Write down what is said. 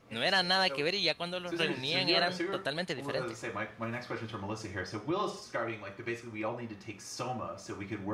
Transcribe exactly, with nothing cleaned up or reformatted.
No era nada que ver y ya cuando los reunían eran totalmente diferentes. My next question is from Melissa here. So Will is describing like basically we all need to take Soma so we could work